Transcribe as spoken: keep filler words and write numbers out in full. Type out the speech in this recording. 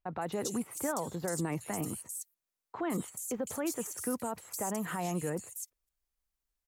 a budget, we still deserve nice things. Quince is a place to scoop up stunning high-end goods